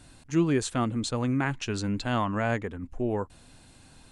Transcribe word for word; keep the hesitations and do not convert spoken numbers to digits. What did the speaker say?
Julius found him selling matches in town, ragged and poor.